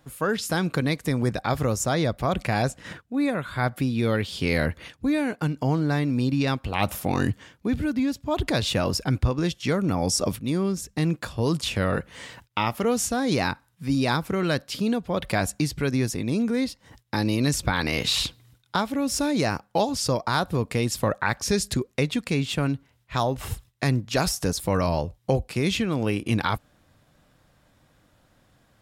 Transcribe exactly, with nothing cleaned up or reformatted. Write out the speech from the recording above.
First time connecting with Afrosaya podcast, we are happy you're here. We are an online media platform. We produce podcast shows and publish journals of news and culture. Afrosaya, the Afro-Latino podcast, is produced in English and in Spanish. Afrosaya also advocates for access to education, health, and justice for all. Occasionally in Af-